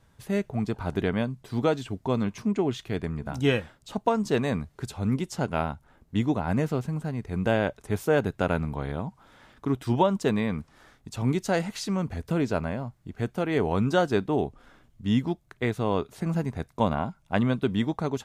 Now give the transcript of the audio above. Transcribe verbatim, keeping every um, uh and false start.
세액 공제 받으려면 두 가지 조건을 충족을 시켜야 됩니다. 예. 첫 번째는 그 전기차가 미국 안에서 생산이 된다, 됐어야 됐다라는 거예요. 그리고 두 번째는 전기차의 핵심은 배터리잖아요. 이 배터리의 원자재도 미국에서 생산이 됐거나 아니면 또 미국하고